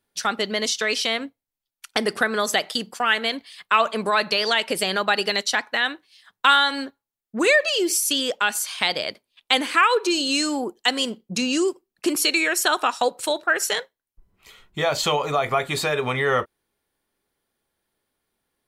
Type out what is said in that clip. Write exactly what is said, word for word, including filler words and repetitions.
Trump administration and the criminals that keep criming out in broad daylight because ain't nobody going to check them. Um, where do you see us headed? And how do you, I mean, do you consider yourself a hopeful person? Yeah. So like, like you said, when you're